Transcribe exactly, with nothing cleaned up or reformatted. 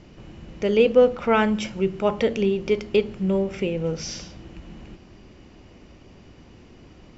The labour crunch reportedly did it no favours